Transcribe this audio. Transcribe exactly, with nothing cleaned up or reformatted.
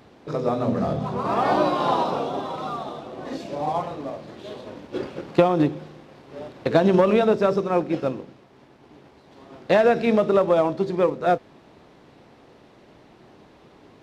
खजाना बना दो। क्यों जी? कह जी मौलवियां दा सियासत नाल की ताल्लुक? ਇਹਦਾ ਕੀ मतलब होया? हुण तुसीं फिर